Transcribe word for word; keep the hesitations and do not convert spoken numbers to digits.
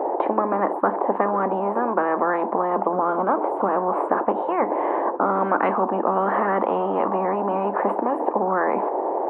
two more minutes left if I wanted to use them, but I've already blabbed long enough, so I will stop it here. Um, I hope you all had a very Merry Christmas, or